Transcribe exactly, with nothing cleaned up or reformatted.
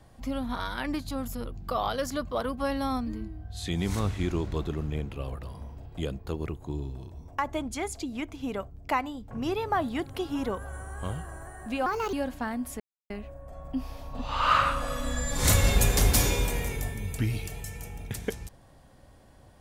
తిను హ్యాండ్ ఇచ్చాడు సార్. కాలేజ్లో పరుగు పోయేలా ఉంది. సినిమా హీరో బదులు నేను రావడం ఎంతవరకు? అతను జస్ట్ యూత్ హీరో, కానీ మీరే మా యూత్ కి hero. We all are your fans sir. B